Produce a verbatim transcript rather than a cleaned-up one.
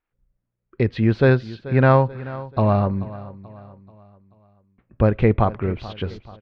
its uses, you know. Um, but K-pop groups just